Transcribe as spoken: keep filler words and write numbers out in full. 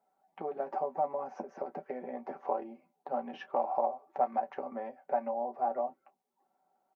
دولت‌ها و مؤسسات غیرانتفاعی، دانشگاه‌ها و مجامع و نوآوران